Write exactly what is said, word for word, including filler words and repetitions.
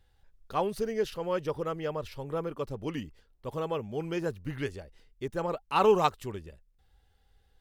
কাউন্সেলিংয়ের সময় যখন আমি আমার সংগ্রামের কথা বলি, তখন আমার মনমেজাজ বিগড়ে যায়। এতে আমার আরও রাগ চড়ে যায়।